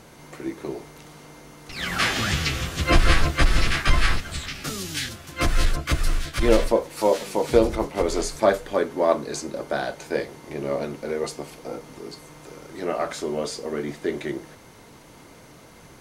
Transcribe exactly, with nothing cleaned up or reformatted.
Pretty cool. You know, for, for, for film composers, five point one isn't a bad thing, you know, and, and it was the, uh, the, you know, Axel was already thinking